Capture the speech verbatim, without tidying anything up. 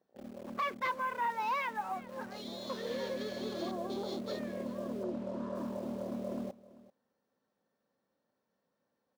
¡Estamos rodeados!